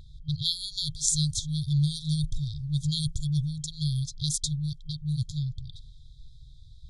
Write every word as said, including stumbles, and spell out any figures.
The Bible represents what a man lived out with no probable denial as to what it would accomplish.